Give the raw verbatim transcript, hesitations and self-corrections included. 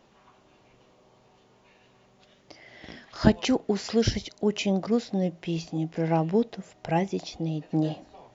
хочу услышать очень грустную песню про работу в праздничные дни